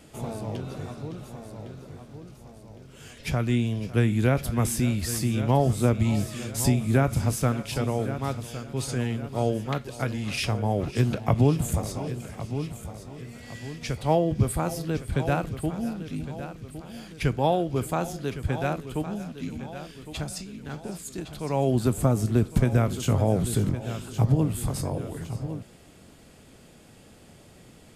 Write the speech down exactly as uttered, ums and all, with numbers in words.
کلیم غیرت مسیح سیما زبی سیرت حسن کرامت حسین قامت علی شمائل ابوالفضل. کتاب فضل پدر تو بودی که باب فضل پدر تو بودی، کسی نگفته تو راز فضل پدر چه حاصل ابوالفضل.